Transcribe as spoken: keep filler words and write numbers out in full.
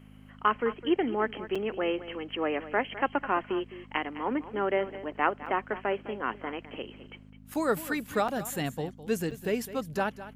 offers even more convenient ways to enjoy a fresh cup of coffee at a moment's notice without sacrificing authentic taste. For a free product sample, visit facebook dot com.